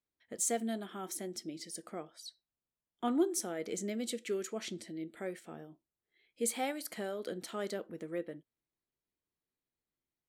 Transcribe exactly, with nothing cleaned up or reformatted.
at seven and a half centimetres across. On one side is an image of George Washington in profile. His hair is curled and tied up with a ribbon.